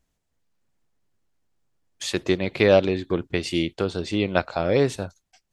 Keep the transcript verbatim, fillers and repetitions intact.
Usted tiene que darles golpecitos así en la cabeza